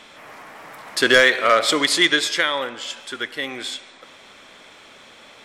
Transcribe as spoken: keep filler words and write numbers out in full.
Today, uh, so we see this challenge to the king's